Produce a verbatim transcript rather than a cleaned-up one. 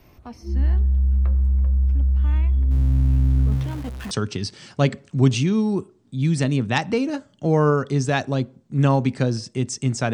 버스, searches. Like, would you use any of that data, or is that like, no, because it's inside